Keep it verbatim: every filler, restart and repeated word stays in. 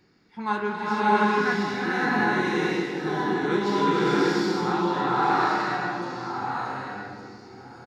평화를 주시는 하나님의